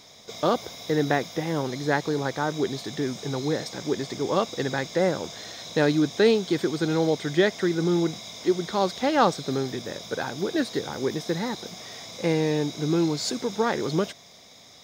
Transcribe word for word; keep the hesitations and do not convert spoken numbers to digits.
up and then back down, exactly like I've witnessed it do in the west. I've witnessed it go up and then back down. Now you would think if it was in a normal trajectory, the moon would, it would cause chaos if the moon did that, but I witnessed it. I witnessed it happen. And the moon was super bright. It was much